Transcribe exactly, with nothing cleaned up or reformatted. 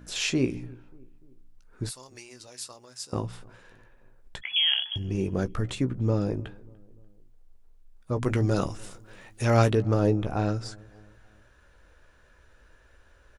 It's she who saw me as I saw myself. In me, my perturbed mind opened her mouth ere I did mind to ask.